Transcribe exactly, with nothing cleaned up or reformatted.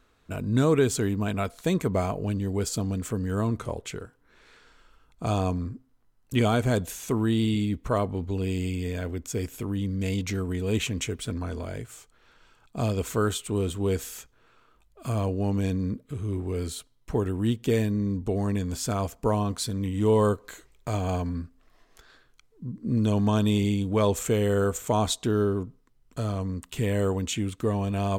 not notice or you might not think about when you're with someone from your own culture. Um, you know, I've had three, probably, I would say three major relationships in my life. Uh, the first was with a woman who was Puerto Rican, born in the South Bronx in New York, um, no money, welfare, foster um, care when she was growing up.